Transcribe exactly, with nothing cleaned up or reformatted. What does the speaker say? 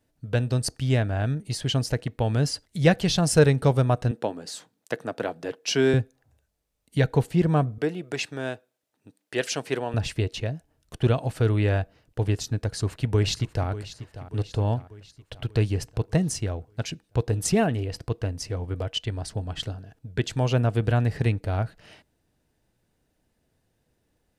będąc P M-em i słysząc taki pomysł, jakie szanse rynkowe ma ten pomysł tak naprawdę? Czy jako firma bylibyśmy pierwszą firmą na świecie, która oferuje powietrzne taksówki, bo jeśli tak, no to, to tutaj jest potencjał, znaczy potencjalnie jest potencjał, wybaczcie, masło maślane. Być może na wybranych rynkach